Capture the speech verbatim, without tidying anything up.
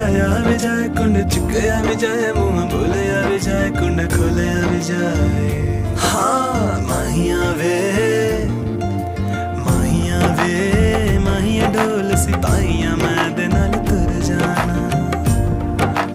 आवे जाए कुंड चुके आवे जाए मुँह बोले आवे जाए कुंड खोले आवे जाए हाँ माहिया वे माहिया वे माहिया ढोल सिपाहिया मैं दे नाल तुर जाना।